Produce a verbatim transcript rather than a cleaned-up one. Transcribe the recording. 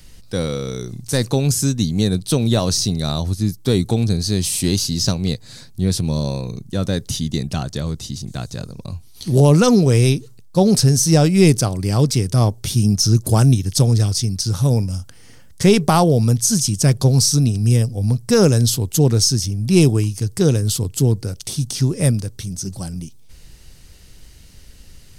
的在公司里面的重要性啊，或是对工程师的学习上面，你有什么要再提点大家或提醒大家的吗？我认为工程师要越早了解到品质管理的重要性之后呢，可以把我们自己在公司里面我们个人所做的事情列为一个个人所做的 T Q M 的品质管理。